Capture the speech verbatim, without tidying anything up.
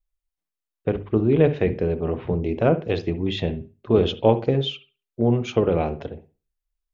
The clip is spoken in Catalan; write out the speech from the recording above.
Per produir l'efecte de profunditat es dibuixen dues oques un sobre l'altre.